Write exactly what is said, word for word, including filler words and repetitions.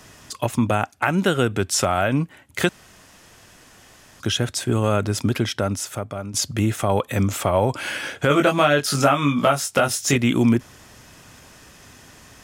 Offenbar andere bezahlen. Geschäftsführer des Mittelstandsverbands B V M V. Hören wir doch mal zusammen, was das C D U mit